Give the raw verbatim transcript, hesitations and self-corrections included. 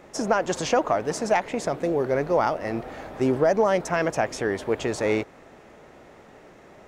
This is not just a show car. This is actually something we're going to go out and the Redline Time Attack series, which is a